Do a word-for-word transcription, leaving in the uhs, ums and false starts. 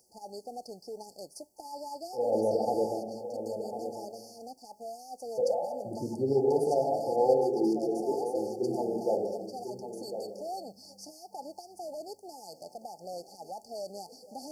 คราวนี้ก็มาถึงคิวนางเอกซุปตายาย่าอุรัสยาที่ตอนนี้ไม่น้อยหน้านะคะเพราะว่าจะเรียนจบแล้วเหมือนกันที่สาวที่ทำงานในมหาวิทยาลัยถึงสี่ปีครึ่งช้ากว่าที่ตั้งใจไว้นิดหน่อยแต่ก็บอกเลยค่ะว่าเธอเนี่ยได้